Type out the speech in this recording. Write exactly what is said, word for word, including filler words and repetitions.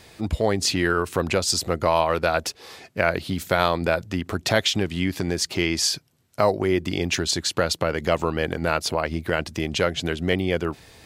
Points here from Justice McGaugh are that uh, he found that the protection of youth in this case outweighed the interests expressed by the government, and that's why he granted the injunction. There's many other